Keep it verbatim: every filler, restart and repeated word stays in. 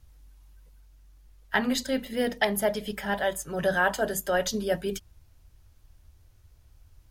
Angestrebt wird ein Zertifikat als Moderator des Deutschen Diabetes